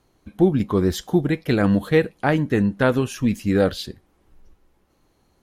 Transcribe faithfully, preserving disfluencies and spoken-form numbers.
El público descubre que la mujer ha intentado suicidarse.